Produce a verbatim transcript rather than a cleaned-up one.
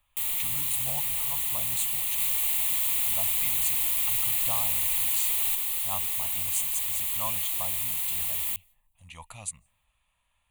It removes more than half my misfortune, and I feel as if I could die in peace, now that my innocence is acknowledged by you, dear lady, and your cousin.